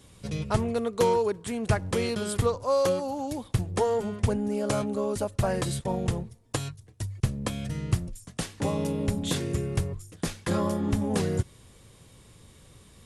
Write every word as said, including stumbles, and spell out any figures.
I'm gonna go where dreams like rivers flow. Whoa, when the alarm goes off, I just wanna know. Won't you come with